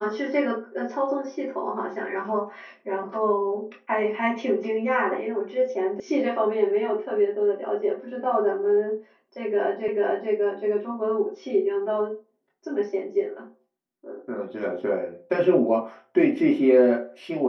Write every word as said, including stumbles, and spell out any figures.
是这个呃操纵系统好像，然后然后还还挺惊讶的，因为我之前对戏这方面没有特别多的了解，不知道咱们这个这个这个这个中国的武器已经到这么先进了。嗯是的，是的，是的。但是我对这些新闻